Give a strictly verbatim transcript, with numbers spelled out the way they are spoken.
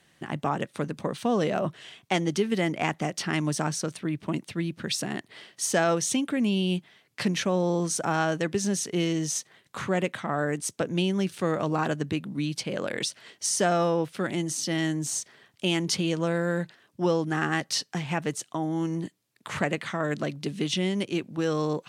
I bought it for the portfolio. And the dividend at that time was also three point three percent. So Synchrony controls, uh, their business is credit cards, but mainly for a lot of the big retailers. So for instance, Ann Taylor will not have its own credit card like division. It will